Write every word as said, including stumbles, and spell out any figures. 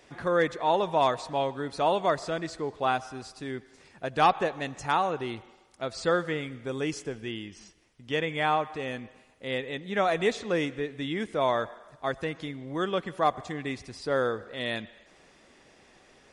encourage all of our small groups, all of our Sunday school classes to adopt that mentality of serving the least of these, getting out and, and, and you know, initially the, the youth are, are thinking we're looking for opportunities to serve, and